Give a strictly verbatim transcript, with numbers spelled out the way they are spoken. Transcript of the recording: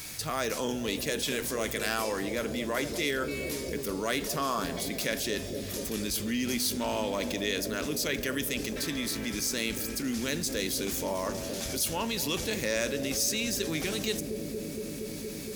tide only, catching it for like an hour. You got to be right there at the right times to catch it when it's really small like it is. Now it looks like everything continues to be the same through Wednesday so far. But Swami's looked ahead and he sees that we're going to get